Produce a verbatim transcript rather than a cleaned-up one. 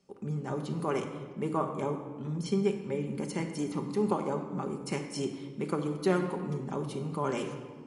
面扭轉過嚟，美國有五千億美元嘅赤字，同中國有貿易赤字，美國要將局面扭轉過嚟。